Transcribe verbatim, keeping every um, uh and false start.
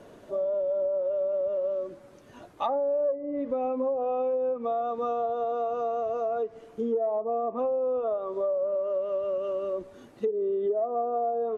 Ai ba ma ma ma ya ba ma ma